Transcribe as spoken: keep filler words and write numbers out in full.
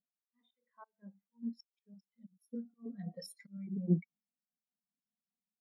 Ashikaga forced Joe to encircle and destroy the Emperor.